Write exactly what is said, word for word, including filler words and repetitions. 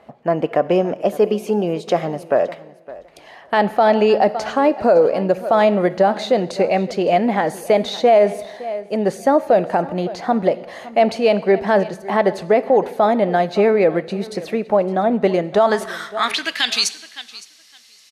Nandika Bim, S A B C News, Johannesburg. And finally, a typo in the fine reduction to M T N has sent shares in the cell phone company tumbling. M T N Group has had its record fine in Nigeria reduced to three point nine billion dollars after the country's